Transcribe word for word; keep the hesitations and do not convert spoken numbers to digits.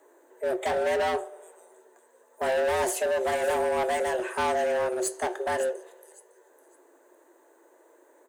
يكمله ويواصل بينه وبين الحاضر والمستقبل